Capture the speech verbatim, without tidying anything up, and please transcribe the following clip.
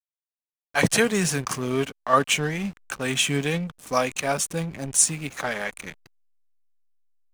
Activities include archery, clay shooting, fly casting, and sea kayaking.